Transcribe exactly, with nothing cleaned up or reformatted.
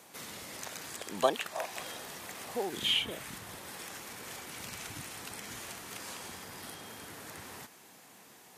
Bunch of, holy shit.